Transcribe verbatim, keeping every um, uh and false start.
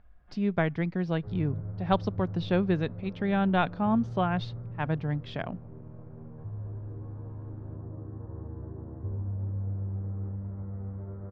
To you by drinkers like you. To help support the show, visit patreon.com slash have a drink show.